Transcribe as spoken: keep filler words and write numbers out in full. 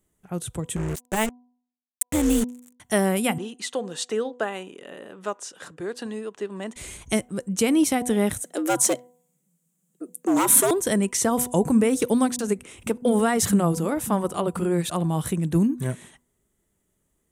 autosportjournalist bij. En die, uh, ja, die stonden stil bij uh, wat gebeurt er nu op dit moment. En Jenny zei terecht wat ze maf vond. En ik zelf ook een beetje. Ondanks dat ik... Ik heb onwijs genoten hoor. Van wat alle coureurs allemaal gingen doen. Ja.